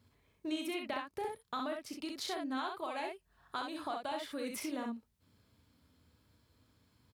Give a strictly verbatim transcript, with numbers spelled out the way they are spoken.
নিজের ডাক্তার আমার চিকিৎসা না করায় আমি হতাশ হয়েছিলাম।